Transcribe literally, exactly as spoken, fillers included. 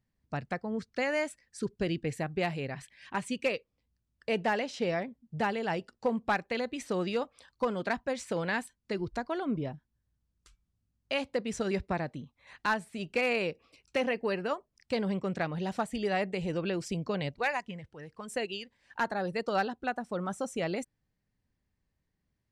Parta con ustedes sus peripecias viajeras. Así que eh, dale share, dale like, comparte el episodio con otras personas. ¿Te gusta Colombia? Este episodio es para ti. Así que te recuerdo que nos encontramos en las facilidades de G W cinco Network, a quienes puedes conseguir a través de todas las plataformas sociales.